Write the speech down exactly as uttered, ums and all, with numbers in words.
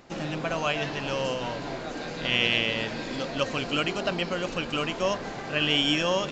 En Paraguay desde lo, eh, lo, lo folclórico también, pero lo folclórico releído